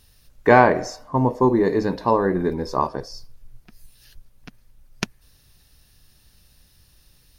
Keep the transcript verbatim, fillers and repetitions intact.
Guys, homophobia isn't tolerated in this office.